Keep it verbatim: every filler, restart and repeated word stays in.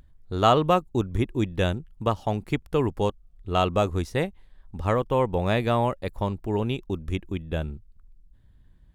লালবাগ উদ্ভিদ উদ্যান বা সংক্ষিপ্ত ৰূপত লালবাগ হৈছে ভাৰতৰ বঙাইগাঁওৰ এখন পুৰণি উদ্ভিদ উদ্যান।